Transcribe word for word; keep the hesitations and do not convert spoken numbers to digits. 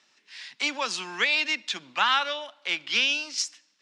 He was ready to battle against